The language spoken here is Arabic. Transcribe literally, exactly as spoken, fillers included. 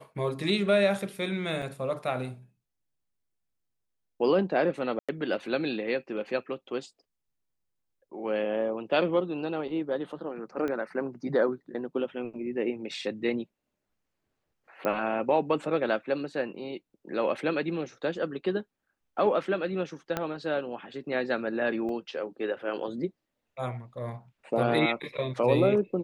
ما قلتليش بقى ايه اخر فيلم اتفرجت عليه؟ والله انت عارف انا بحب الافلام اللي هي بتبقى فيها بلوت تويست و... وانت عارف برضو ان انا ايه بقالي فتره مش بتفرج على افلام جديده قوي لان كل افلام جديده ايه مش شداني. فبقعد بقى اتفرج على افلام مثلا ايه لو افلام قديمه ما شفتهاش قبل كده او افلام قديمه شفتها مثلا وحشتني عايز اعمل لها ري ووتش او كده، فاهم قصدي؟ فاهمك اه. ف... طب ايه مثلا زي فوالله ايه؟ كنت